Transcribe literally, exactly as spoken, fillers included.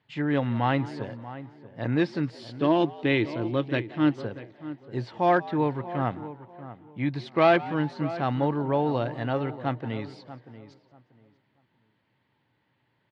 managerial mindset. And this installed base, I love that concept, is hard to overcome. You describe, for instance, how Motorola and other companies